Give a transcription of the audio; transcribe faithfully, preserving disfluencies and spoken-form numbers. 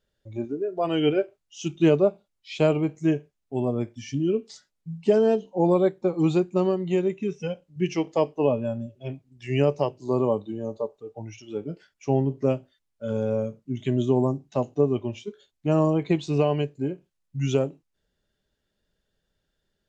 gözleri bana göre sütlü ya da şerbetli olarak düşünüyorum. Genel olarak da özetlemem gerekirse birçok tatlı var. Yani hem dünya tatlıları var. Dünya tatlıları konuştuk zaten. Çoğunlukla e, ülkemizde olan tatlıları da konuştuk. Genel olarak hepsi zahmetli, güzel.